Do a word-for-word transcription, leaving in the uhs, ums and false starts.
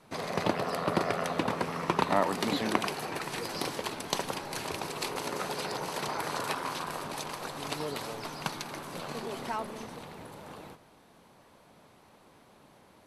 Alright, we're missing.